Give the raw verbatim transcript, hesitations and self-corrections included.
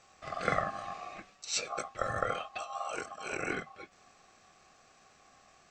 said the bird.